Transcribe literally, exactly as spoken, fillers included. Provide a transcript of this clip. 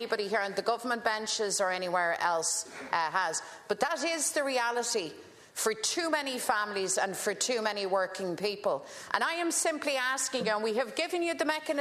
anybody here on the government benches or anywhere else uh, has. But that is the reality for too many families and for too many working people. And I am simply asking you, and we have given you the mechanism